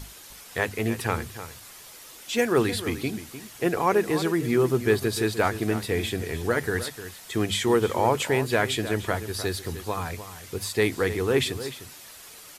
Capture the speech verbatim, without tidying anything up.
at any time. Generally speaking, an audit is a review of a business's documentation and records to ensure that all transactions and practices comply with state regulations.